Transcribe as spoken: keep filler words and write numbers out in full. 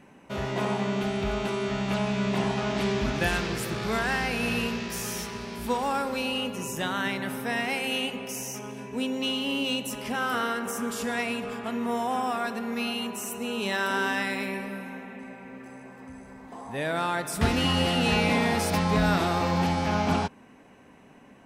Them's the breaks, for we design our fakes. We need to concentrate on more than meets the eye. There are twenty years to go.